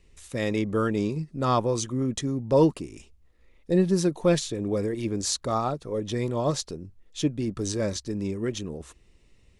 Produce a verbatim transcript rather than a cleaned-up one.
Fanny Burney novels grew too bulky, and it is a question whether even Scott or Jane Austen should be possessed in the original.